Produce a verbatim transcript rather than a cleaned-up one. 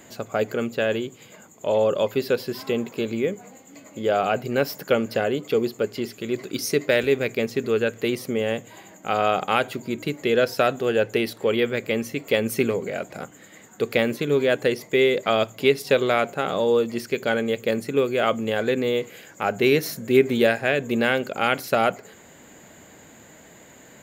सफाई कर्मचारी और ऑफिस असिस्टेंट के लिए या अधीनस्थ कर्मचारी चौबीस पच्चीस के लिए। तो इससे पहले वैकेंसी दो हज़ार तेईस में आए आ, आ चुकी थी तेरह सात दो हज़ार तेईस को, और ये वैकेंसी कैंसिल हो गया था। तो कैंसिल हो गया था, इस पर केस चल रहा था और जिसके कारण यह कैंसिल हो गया। अब न्यायालय ने आदेश दे दिया है दिनांक आठ सात